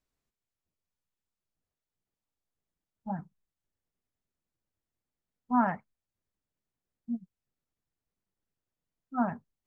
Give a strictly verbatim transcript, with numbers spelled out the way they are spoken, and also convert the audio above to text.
はい。はい。うん。はい。